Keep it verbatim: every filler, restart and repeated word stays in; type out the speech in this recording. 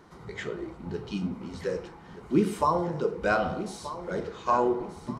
actually, in the team, is that we found the balance, right? How